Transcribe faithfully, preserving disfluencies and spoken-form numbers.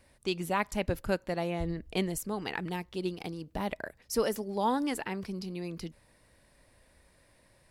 the exact type of cook that I am in this moment. I'm not getting any better. So as long as I'm continuing to